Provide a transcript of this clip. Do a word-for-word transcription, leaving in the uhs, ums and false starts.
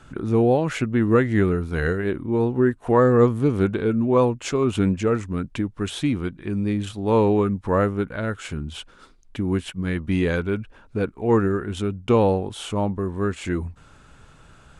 Though all should be regular there, it will require a vivid and well-chosen judgment to perceive it in these low and private actions, to which may be added that order is a dull, somber virtue.